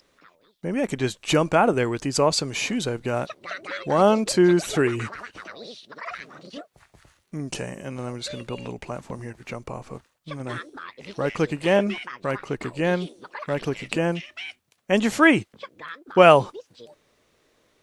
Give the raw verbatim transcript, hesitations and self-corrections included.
Maybe I could just jump out of there with these awesome shoes I've got. One, two, three. Okay, and then I'm just going to build a little platform here to jump off of. I'm going to right-click again, right-click again, right-click again, and you're free! Well,